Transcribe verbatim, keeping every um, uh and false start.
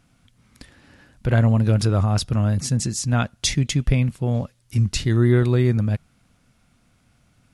but I don't want to go into the hospital. And since it's not too, too painful interiorly in the